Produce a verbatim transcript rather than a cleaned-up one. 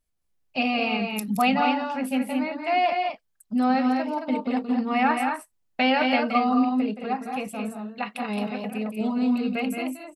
Eh, bueno, recientemente no he visto como películas muy nuevas, pero tengo mis películas que son las que me he repetido una y mil veces.